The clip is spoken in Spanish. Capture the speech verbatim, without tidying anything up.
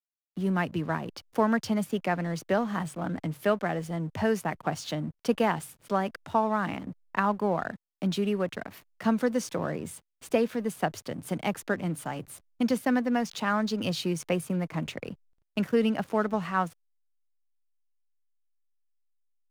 You might be right. Former Tennessee Governors Bill Haslam and Phil Bredesen posed that question to guests like Paul Ryan, Al Gore, and Judy Woodruff. Come for the stories, stay for the substance and expert insights into some of the most challenging issues facing the country, including affordable housing,